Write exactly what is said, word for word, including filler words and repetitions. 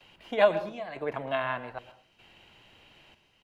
เที่ยวเหี้ยอะไรกูไปทำงานนี่ครับ